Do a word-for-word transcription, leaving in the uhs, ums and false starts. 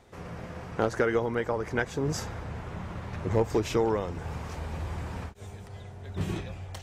Now I just gotta go home and make all the connections, and hopefully she'll run.